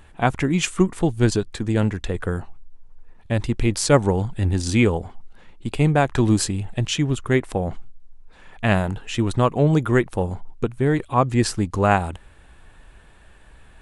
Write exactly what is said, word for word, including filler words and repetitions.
after each fruitful visit to the undertaker, and he paid several in his zeal, he came back to Lucy, and she was grateful. And she was not only grateful, but very obviously glad.